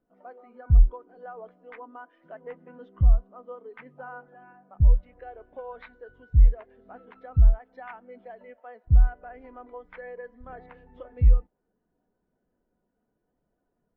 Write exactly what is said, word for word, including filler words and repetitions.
But I'm a goat, allow I still want my got their fingers crossed, I'm gonna release her. My O G got a Porsche, she's a two-seater. My two jump, I got job, means I live, I inspired by him, I'm gonna say it as much. Taught me your